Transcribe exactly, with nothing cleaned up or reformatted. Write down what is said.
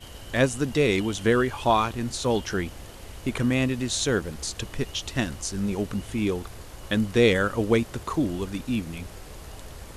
As the day was very hot and sultry, he commanded his servants to pitch tents in the open field, and there await the cool of the evening.